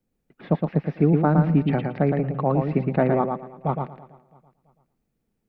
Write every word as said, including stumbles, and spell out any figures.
熟食小販市場制訂改善計劃或